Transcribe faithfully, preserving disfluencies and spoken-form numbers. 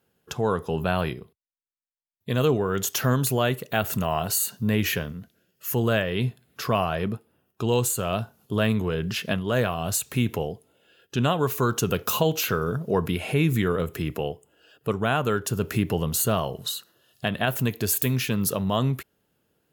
rhetorical value. In other words, terms like ethnos, nation, phile, tribe, glossa, language, and laos, people, do not refer to the culture or behavior of people, but rather to the people themselves, and ethnic distinctions among people